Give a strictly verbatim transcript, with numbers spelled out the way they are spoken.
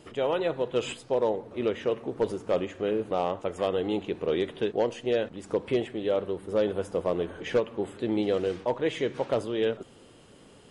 W działaniach, bo też sporą ilość środków pozyskaliśmy na tak zwane miękkie projekty. Łącznie blisko pięć miliardów zainwestowanych środków w tym minionym okresie pokazuje,